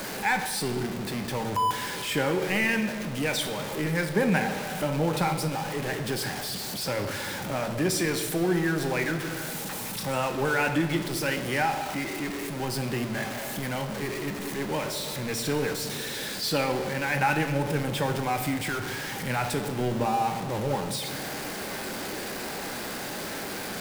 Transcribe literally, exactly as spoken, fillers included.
absolute teetotal show, and guess what? It has been that uh, more times than not. It, it just has. So uh, this is four years later, uh, where I do get to say, yeah, it, it was indeed that. You know, it, it, it was, and it still is. So, and I, and I didn't want them in charge of my future, and I took the bull by the horns.